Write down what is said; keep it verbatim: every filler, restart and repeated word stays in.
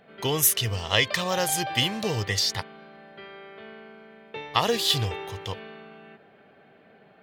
ゴンスケは相変わらず貧乏でした。ある日のこと、